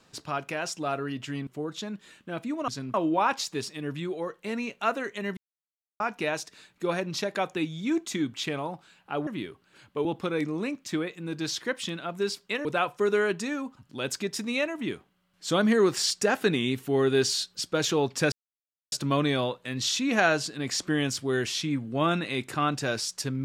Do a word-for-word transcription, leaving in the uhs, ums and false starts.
This podcast, Lottery Dream Fortune. Now, if you want to watch this interview or any other interview podcast, go ahead and check out the YouTube channel I review. But we'll put a link to it in the description of this interview. Without further ado, let's get to the interview. So I'm here with Stephanie for this special testimonial, and she has an experience where she won a contest to